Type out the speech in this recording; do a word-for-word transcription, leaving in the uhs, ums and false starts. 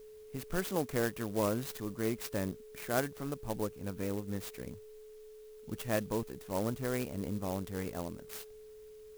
His personal character was, to a great extent, shrouded from the public in a veil of mystery, which had both its voluntary and involuntary elements.